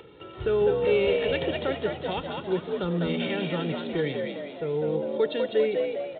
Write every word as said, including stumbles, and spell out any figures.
So uh, I'd like to start this talk with some uh, hands-on experience. So fortunately,